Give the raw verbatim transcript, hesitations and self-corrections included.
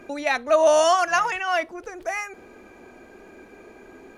กูอยากรู้เล่าให้หน่อยกูตื่นเต้น